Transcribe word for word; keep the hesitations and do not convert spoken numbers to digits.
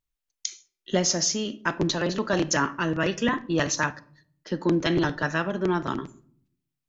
L'assassí aconsegueix localitzar el vehicle i el sac, que contenia el cadàver d'una dona.